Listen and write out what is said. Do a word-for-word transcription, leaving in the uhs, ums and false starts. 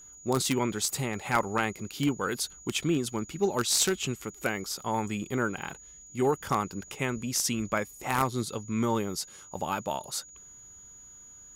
Once you understand how to rank in keywords, which means when people are searching for things on the internet, your content can be seen by thousands of millions of eyeballs.